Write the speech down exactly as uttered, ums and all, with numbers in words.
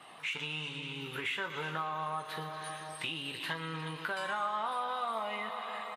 Shri Vrishabhanath तीर्थंकराय